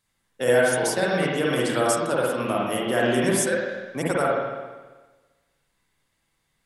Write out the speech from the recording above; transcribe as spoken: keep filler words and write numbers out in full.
Eğer sosyal medya mecrası tarafından engellenirse ne kadar